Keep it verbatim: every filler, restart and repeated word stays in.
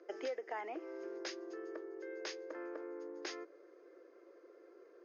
എത്തിയെടുക്കാനേ